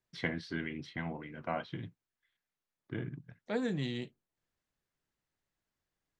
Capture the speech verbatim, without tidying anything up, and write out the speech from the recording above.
前十名、前五名的大学。对对对，但是你